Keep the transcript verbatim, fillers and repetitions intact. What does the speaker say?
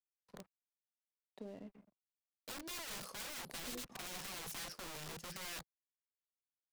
对。那和你关系朋友还有接触吗？就是